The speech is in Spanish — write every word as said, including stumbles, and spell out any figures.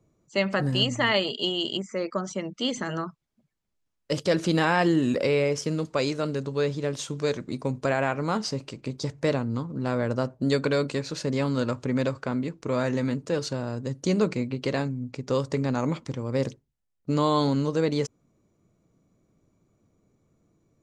se enfatiza Claro. y, y, y se concientiza, ¿no? Es que al final, eh, siendo un país donde tú puedes ir al súper y comprar armas, es que, que, ¿qué esperan, no? La verdad, yo creo que eso sería uno de los primeros cambios, probablemente. O sea, entiendo que, que quieran que todos tengan armas, pero a ver, no, no debería